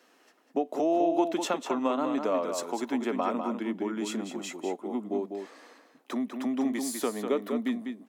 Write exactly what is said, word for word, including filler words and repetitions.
뭐 그것도 참 볼만합니다. 그래서 거기도 이제 많은 분들이 몰리시는 곳이고, 그리고 뭐 둥, 둥둥 비썸인가 둥비